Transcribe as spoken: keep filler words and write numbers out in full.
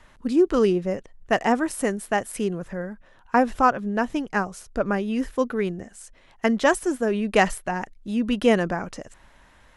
Would you believe it, that ever since that scene with her, I have thought of nothing else but my youthful greenness, and just as though you guessed that, you begin about it.